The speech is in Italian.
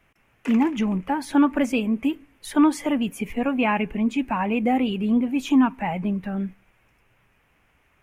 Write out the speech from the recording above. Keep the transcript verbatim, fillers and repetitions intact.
In aggiunta sono presenti sono servizi ferroviari principali da Reading vicino a Paddington.